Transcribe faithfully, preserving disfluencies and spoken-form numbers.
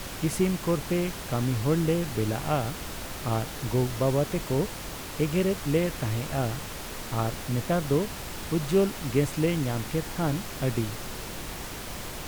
ᱤᱥᱤᱱ ᱠᱚᱨᱛᱮ ᱠᱟᱹᱢᱤ ᱦᱚᱲᱞᱮ ᱵᱮᱞᱟᱜ ᱟ ᱟᱨ ᱜᱚᱜᱚ ᱵᱟᱵᱟ ᱛᱮᱠᱚ ᱮᱜᱮᱨᱮᱫ ᱞᱮ ᱛᱟᱦᱮᱸᱜ ᱟ ᱾ ᱟᱨ ᱱᱮᱛᱟᱨ ᱫᱚ ᱩᱡᱡᱚᱞ ᱜᱮᱥᱞᱮ ᱧᱟᱢ ᱠᱮᱫ ᱠᱷᱟᱱ ᱟᱹᱰᱤ